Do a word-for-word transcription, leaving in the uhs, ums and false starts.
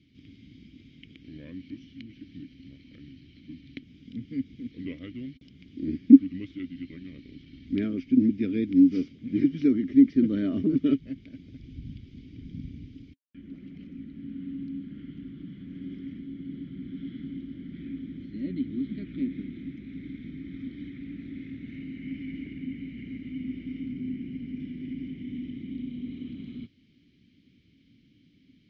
Warnbüsten muss ich nicht nach einem Unterhaltung. Du musst ja die Getränke halt ausgeben. Mehrere Stunden mit dir reden, das ist ja geknickt hinterher. Sehr, die großen Kakrete.